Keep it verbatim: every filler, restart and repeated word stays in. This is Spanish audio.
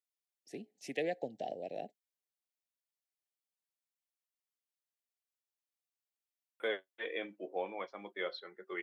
¿Sí? Sí te había contado, ¿verdad? Ese empujón o esa motivación que tuviste.